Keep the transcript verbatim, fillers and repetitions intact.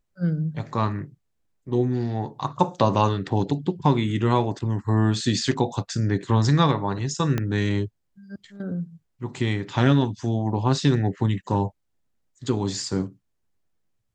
음, 약간 너무 아깝다. 나는 더 똑똑하게 일을 하고 돈을 벌 수 있을 것 같은데 그런 생각을 많이 했었는데 음. 이렇게 다양한 부업으로 하시는 거 보니까 진짜 멋있어요.